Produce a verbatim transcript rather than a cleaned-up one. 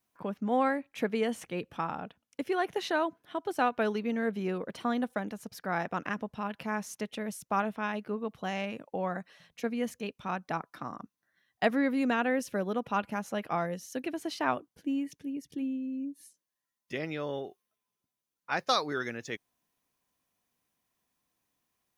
with more Trivia Skate Pod. If you like the show, help us out by leaving a review or telling a friend to subscribe on Apple Podcasts, Stitcher, Spotify, Google Play, or trivia skate pod dot com. Every review matters for a little podcast like ours, so give us a shout. Please, please, please. Daniel, I thought we were going to take